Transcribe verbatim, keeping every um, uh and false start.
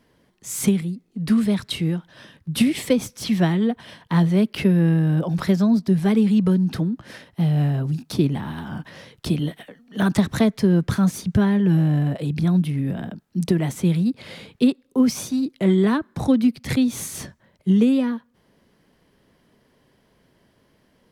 série d'ouverture du festival avec euh, en présence de Valérie Bonneton, euh, oui, qui est la, qui est l'interprète principale euh, eh bien du euh, de la série, et aussi la productrice Léa